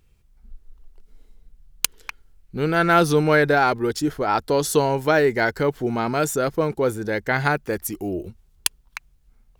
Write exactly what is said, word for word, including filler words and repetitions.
Nunana zɔ mɔe ɖe ablotsi ƒe atɔ̃ sɔŋ va yi gake ƒomea mese eƒe ŋkɔ zi ɖeka hã teti o.